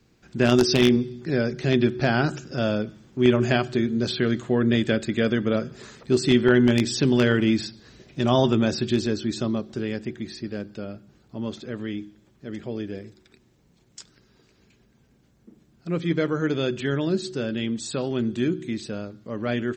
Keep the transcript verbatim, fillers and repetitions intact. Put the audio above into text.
Down the same uh, kind of path, uh, we don't have to necessarily coordinate that together, but uh, you'll see very many similarities in all of the messages as we sum up today. I think we see that uh, almost every every holy day. I don't know if you've ever heard of a journalist uh, named Selwyn Duke. He's a, a writer